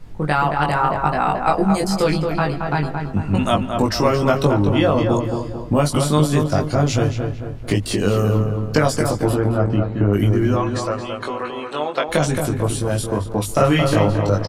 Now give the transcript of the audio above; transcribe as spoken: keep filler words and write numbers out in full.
ako dál a dál a dál a umieť to líp a líp a líp. A počúvajú na to ľudia, lebo moja skúsenosť je taká, že keď teraz keď sa pozriem na tých individuálnych stavníkov, no tak každý chce proste najskôr postaviť, alebo teda